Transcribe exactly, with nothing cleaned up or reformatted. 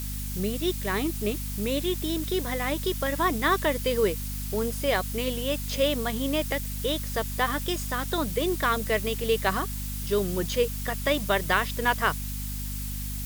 मेरी क्लाइंट ने मेरी टीम की भलाई की परवाह ना करते हुए उनसे अपने लिए छह महीने तक एक सप्ताह के सातों दिन काम करने के लिए कहा, जो मुझे कतई बर्दाश्त न था।